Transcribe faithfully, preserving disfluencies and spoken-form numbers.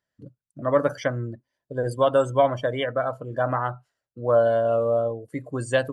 أنا برضك عشان الأسبوع ده أسبوع مشاريع بقى في الجامعة و وفي كويزات